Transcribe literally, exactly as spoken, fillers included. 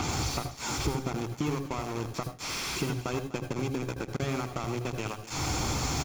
puhutaan nyt kilpailuista, siinä ottaa itse, että miten tätä treenataan, mikä siellä